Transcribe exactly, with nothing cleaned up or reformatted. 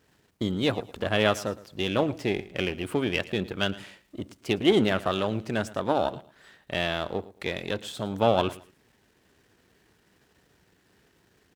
inge hopp. Det här är alltså att det är långt till, eller det får vi vet vi inte, men i teorin i alla fall långt till nästa val. Eh, och eh, jag tror som val